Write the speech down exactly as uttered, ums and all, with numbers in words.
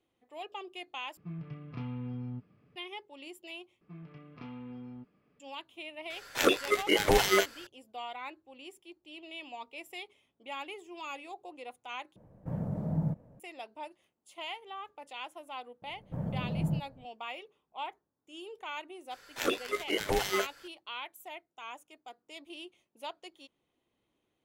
Petrol pump के पास हैं police ने जुआ खेल रहे जगह। इस दौरान पुलिस की टीम ने मौके से बयालीस जुआरियों को गिरफ्तार किया से लगभग छह लाख पचास हजार रुपए, बयालीस नग मोबाइल और तीन कार भी जब्त की गई है। साथ ही आठ सेट ताश के पत्ते भी जब्त की